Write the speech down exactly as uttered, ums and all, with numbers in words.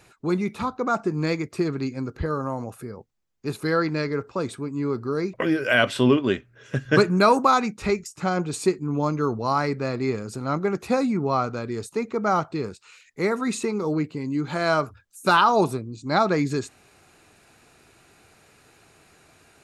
When you talk about the negativity in the paranormal field, it's a very negative place. Wouldn't you agree? Oh, yeah, absolutely. But nobody takes time to sit and wonder why that is. And I'm going to tell you why that is. Think about this. Every single weekend, you have thousands. Nowadays, it's